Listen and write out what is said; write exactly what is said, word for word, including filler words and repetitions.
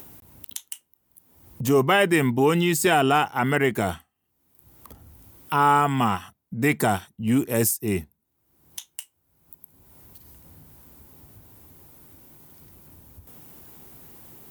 Joe Biden bụ onye isi ala Amerịka a ma dịka U S A.